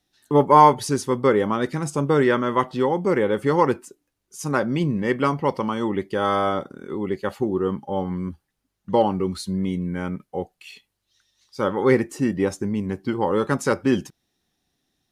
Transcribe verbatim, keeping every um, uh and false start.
Ja, precis. Var börjar man? Det kan nästan börja med vart jag började. För jag har ett sånt där minne. Ibland pratar man i olika, olika forum om barndomsminnen och så här, vad är det tidigaste minnet du har? Jag kan inte säga att bil